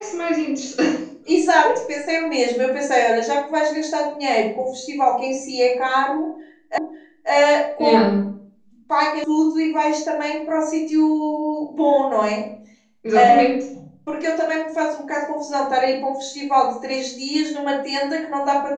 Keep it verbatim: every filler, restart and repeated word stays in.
mais interessante. Exato, pensei o mesmo. Eu pensei, olha, já que vais gastar dinheiro com um festival que em si é caro, ah, com, Yeah, paga tudo e vais também para o sítio bom, não é? exatamente. Porque eu também me faz um bocado de confusão estar a ir para um festival de três dias numa tenda que não dá para